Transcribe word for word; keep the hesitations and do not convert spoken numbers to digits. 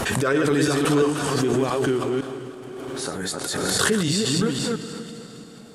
Derrière les artworks, vous pouvez voir que ça reste très lisible.